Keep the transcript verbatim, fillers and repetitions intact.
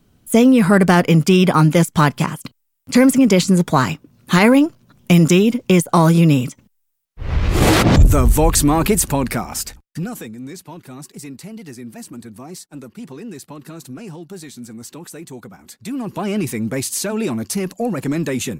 saying you heard about Indeed on this podcast. Terms and conditions apply. Hiring? Indeed is all you need. The Vox Markets Podcast. Nothing in this podcast is intended as investment advice, and the people in this podcast may hold positions in the stocks they talk about. Do not buy anything based solely on a tip or recommendation.